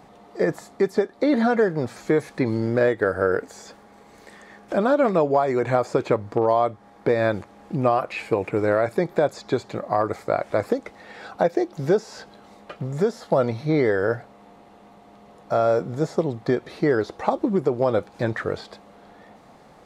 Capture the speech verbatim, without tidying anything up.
It's, it's at eight hundred fifty megahertz. And I don't know why you would have such a broadband notch filter there. I think that's just an artifact. I think, I think this, this one here, uh, this little dip here is probably the one of interest.